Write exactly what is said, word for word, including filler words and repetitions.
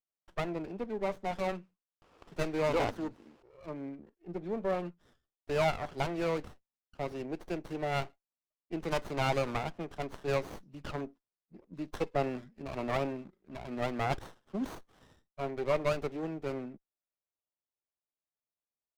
spannenden Interviewgast nachher, den wir ja. dazu ähm, interviewen wollen, der auch langjährig quasi mit dem Thema internationale Markentransfers, wie kommt, wie tritt man in einer neuen, in einem neuen Markt Fuß. Ähm, wir werden da interviewen den